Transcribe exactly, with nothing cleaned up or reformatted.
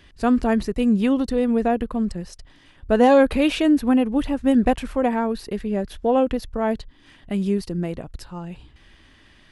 Sometimes the thing yielded to him without a contest, but there were occasions when it would have been better for the house if he had swallowed his pride and used a made-up tie.